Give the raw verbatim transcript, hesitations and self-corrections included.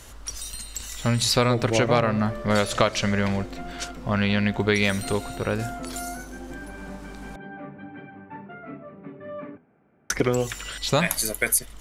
Samo će stvarno trče barona. Evo ja skačem jer imam ulti. Oni, oni gube game toliko to radi. Iskreno. Šta? Neće za peci.